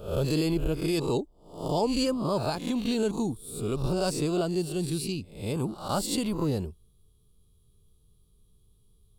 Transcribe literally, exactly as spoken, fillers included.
వదిలేని ప్రక్రియతో కాంబియం మా వాక్యూమ్ క్లీనర్కు సులభంగా సేవలు అందించడం చూసి నేను ఆశ్చర్యపోయాను.